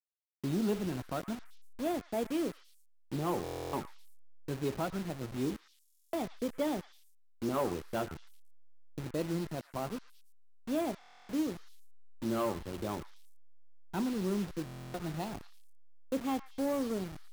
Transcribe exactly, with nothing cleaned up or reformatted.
Do you live in an apartment? Yes, I do. No. Oh. Does the apartment have a view? Yes, it does. No, it doesn't. Do the bedrooms have closets? Yes, they do. No, they don't. How many rooms does the apartment have? It has four rooms.